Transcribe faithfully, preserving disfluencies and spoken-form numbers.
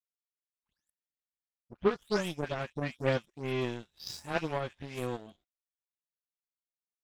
The first thing that I think of is, how do I feel